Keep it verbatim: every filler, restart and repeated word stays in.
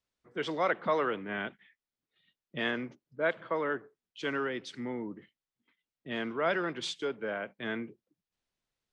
There's a lot of color in that, and that color generates mood. And Ryder understood that, and